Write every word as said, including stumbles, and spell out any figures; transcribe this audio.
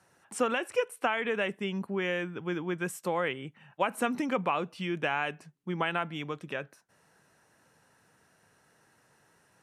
So let's get started, I think, with, with, with the story. What's something about you that we might not be able to get